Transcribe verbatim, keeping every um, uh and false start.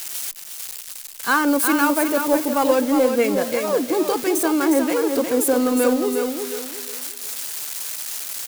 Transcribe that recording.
Ah, no final ah, no vai final ter pouco vai ter valor, pouco de, valor revenda. de revenda. Eu não estou pensando na revenda, estou pensando no meu uso.